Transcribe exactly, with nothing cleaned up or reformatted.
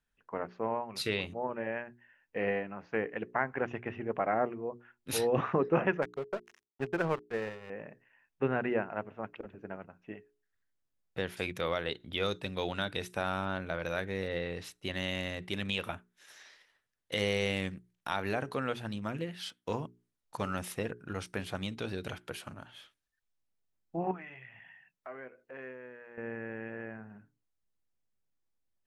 El corazón, los Sí. pulmones, eh, no sé, el páncreas si es que sirve para algo, o, o todas esas cosas. Yo te los eh, donaría a las personas que lo necesiten, la verdad, sí. Perfecto, vale. Yo tengo una que está, la verdad que es- tiene, tiene miga. Eh, ¿hablar con los animales o conocer los pensamientos de otras personas? Uy, a ver, eh,